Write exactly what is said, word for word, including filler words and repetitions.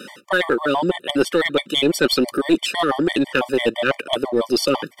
Piper Realm and the Storybook games have some great charm in how they adapt Otherworld aside.